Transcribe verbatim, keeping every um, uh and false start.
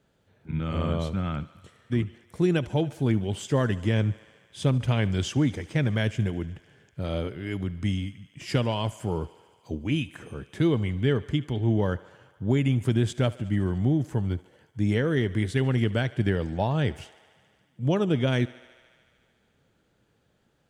No, uh, it's not. The cleanup hopefully will start again sometime this week. I can't imagine it would uh, it would be shut off for a week or two. I mean, there are people who are waiting for this stuff to be removed from the, the area because they want to get back to their lives. One of the guys